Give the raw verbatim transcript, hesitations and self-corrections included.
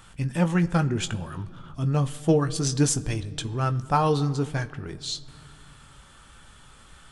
In every thunderstorm, enough force is dissipated to run thousands of factories.